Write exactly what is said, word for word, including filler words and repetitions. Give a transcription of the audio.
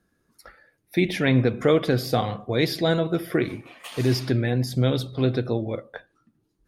Featuring the protest song "Wasteland of the Free", it is Dement's most political work.